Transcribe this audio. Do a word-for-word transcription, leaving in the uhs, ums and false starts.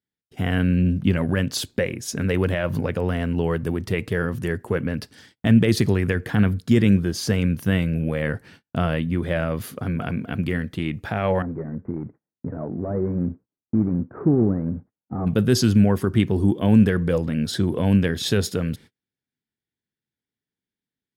can, you know, rent space, and they would have like a landlord that would take care of their equipment. And basically they're kind of getting the same thing where uh, you have, I'm, I'm, I'm guaranteed power, I'm guaranteed, you know, lighting, heating, cooling. Um, but this is more for people who own their buildings, who own their systems.